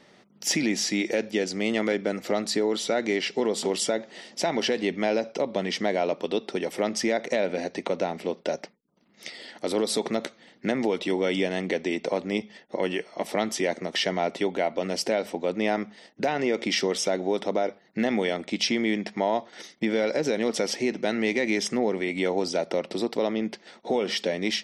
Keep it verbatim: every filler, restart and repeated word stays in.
Tbiliszi egyezmény, amelyben Franciaország és Oroszország számos egyéb mellett abban is megállapodott, hogy a franciák elvehetik a dán flottát. Az oroszoknak nem volt joga ilyen engedélyt adni, hogy a franciáknak sem állt jogában ezt elfogadni, ám Dánia kisország volt, habár nem olyan kicsi, mint ma, mivel ezernyolcszázhétben még egész Norvégia hozzátartozott, valamint Holstein is,